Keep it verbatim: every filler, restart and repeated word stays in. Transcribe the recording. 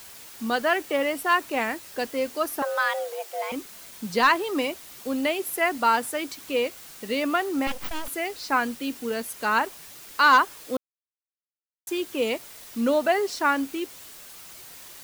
mother टेरेसाकेँ कतेको सम्मान भेटलनि, जाहिमे उन्नैस सए बासठि के रेमन मैग्सेसे शांति पुरस्कार आ उन्नैस सए अस्सी के नोबेल शांति